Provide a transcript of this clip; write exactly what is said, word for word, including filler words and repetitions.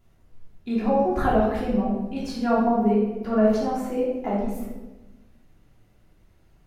Il rencontre alors Clément, étudiant rwandais, dont la fiancée, Alice.